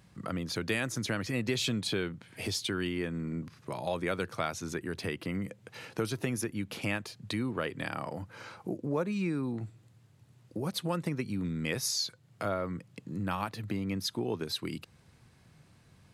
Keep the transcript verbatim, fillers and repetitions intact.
I mean, so dance and ceramics, in addition to history and all the other classes that you're taking, those are things that you can't do right now. What do you, what's one thing that you miss um, not being in school this week?